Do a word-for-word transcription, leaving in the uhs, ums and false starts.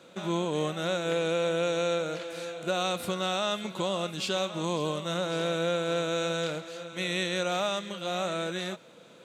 شبونه دفنم کن شبونه میرم غریب